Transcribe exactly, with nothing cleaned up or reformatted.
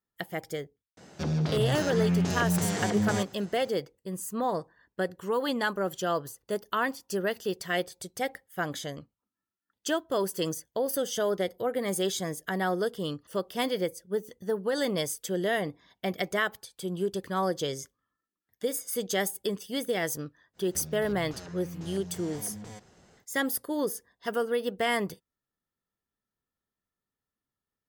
affected. A I-related tasks are becoming embedded in small but growing number of jobs that aren't directly tied to tech function. Job postings also show that organizations are now looking for candidates with the willingness to learn and adapt to new technologies. This suggests enthusiasm to experiment with new tools. Some schools have already banned